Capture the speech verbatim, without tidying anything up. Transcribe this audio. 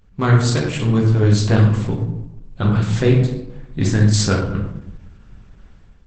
My reception with her is doubtful, and my fate is uncertain.